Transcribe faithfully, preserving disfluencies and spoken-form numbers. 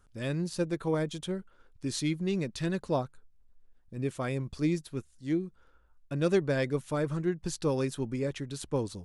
"Then," said the coadjutor, "this evening at ten o'clock, and if I am pleased with you, another bag of five hundred pistoles will be at your disposal."